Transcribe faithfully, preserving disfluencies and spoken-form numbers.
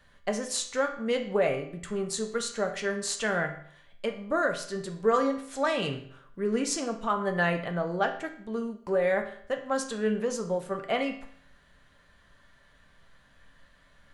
As it struck midway between superstructure and stern, it burst into brilliant flame, releasing upon the night an electric blue glare that must have been visible from any